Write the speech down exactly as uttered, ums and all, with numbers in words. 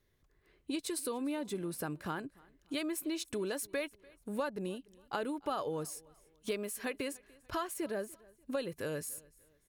یہِ چھُ سومیاجُلو سمکھان ییٚمِس نِش ٹولس پٮ۪ٹھ وۄدنی اروپا اوس ییٚمِس ۂٹِس پھاسہِ رَز ؤلِتھ ٲس۔